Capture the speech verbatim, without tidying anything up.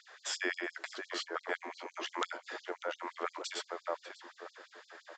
si, jak si můžeme, můžeme v rámci